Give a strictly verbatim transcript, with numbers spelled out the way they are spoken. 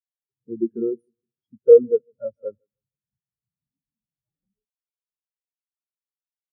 ridiculous, she told herself.